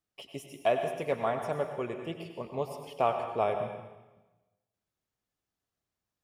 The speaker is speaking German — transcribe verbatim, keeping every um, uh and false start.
Krieg ist die älteste gemeinsame Politik und muss stark bleiben.